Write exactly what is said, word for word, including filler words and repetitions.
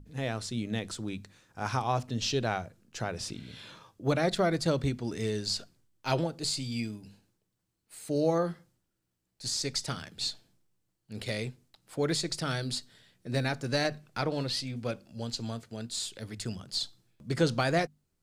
hey, I'll see you next week. Uh, how often should I try to see you? What I try to tell people is I want to see you four to six times, okay? Four to six times. And then after that, I don't want to see you but once a month, once every two months. Because by that